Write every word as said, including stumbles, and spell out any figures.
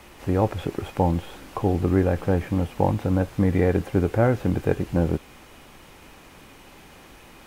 the opposite response called the relaxation response, and that's mediated through the parasympathetic nervous